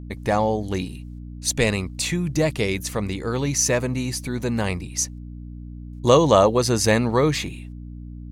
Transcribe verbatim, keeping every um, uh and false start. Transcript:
McDowell Lee, spanning two decades from the early seventies through the nineties. Lola was a Zen Roshi.